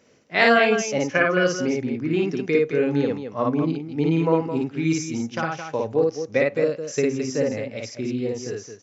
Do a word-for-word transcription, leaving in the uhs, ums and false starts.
Airlines and travelers may be willing to pay premium or min minimum increase in charge for both better services and experiences.